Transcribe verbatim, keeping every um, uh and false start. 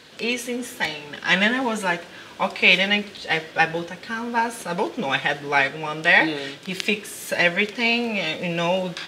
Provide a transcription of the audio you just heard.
It's insane. And then I was like, okay, then I, I, I bought a canvas. I bought, no, I had like one there. Yeah. He fixed everything, you know,